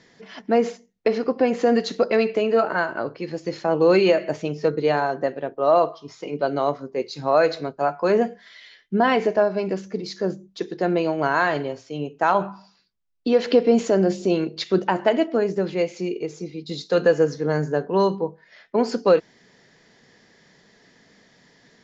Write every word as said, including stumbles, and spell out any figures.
Mas eu fico pensando, tipo, eu entendo a- o que você falou e assim sobre a Deborah Bloch sendo a nova Odete Roitman, aquela coisa, mas eu tava vendo as críticas, tipo, também online, assim, e tal, e eu fiquei pensando assim, tipo, até depois de eu ver esse, esse vídeo de todas as vilãs da Globo, vamos supor,